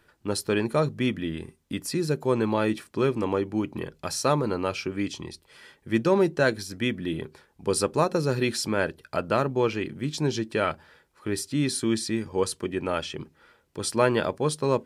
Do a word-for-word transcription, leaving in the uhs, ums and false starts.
на сторінках Біблії, і ці закони мають вплив на майбутнє, а саме на нашу вічність. Відомий текст з Біблії: «Бо заплата за гріх – смерть, а дар Божий – вічне життя в Христі Ісусі Господі нашим». Послання апостола